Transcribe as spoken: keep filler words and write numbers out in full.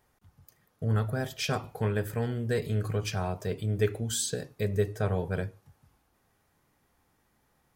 Una quercia con le fronde incrociate, indecusse e detta rovere.